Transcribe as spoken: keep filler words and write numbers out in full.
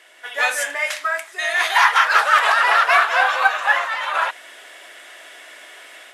Does it make much sense?